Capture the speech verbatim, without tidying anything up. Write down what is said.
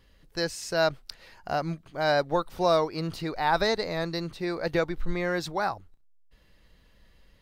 this uh, um, uh, workflow into Avid and into Adobe Premiere as well.